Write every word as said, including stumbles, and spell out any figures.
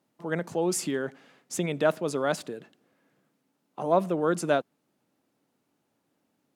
We're going to close here singing Death Was Arrested. I love the words of that.